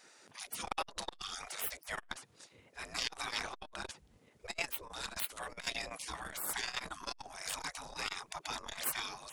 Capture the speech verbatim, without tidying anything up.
I toiled along to secure it, and now that I hold it, may its modest vermilion cover shine always like a lamp upon my souls.